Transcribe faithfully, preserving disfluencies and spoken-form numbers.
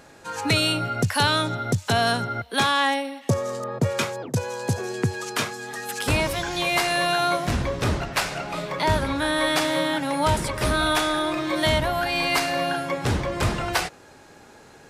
Me come alive for giving you element of what's to come, little you.